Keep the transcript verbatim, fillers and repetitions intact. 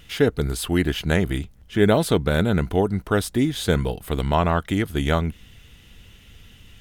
ship in the Swedish Navy, she had also been an important prestige symbol for the monarchy of the young